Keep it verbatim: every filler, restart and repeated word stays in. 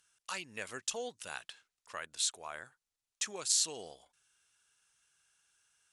"I never told that," cried the squire, "to a soul."